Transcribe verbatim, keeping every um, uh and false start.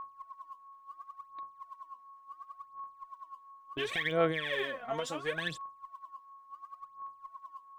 Yo es que creo que ambas opciones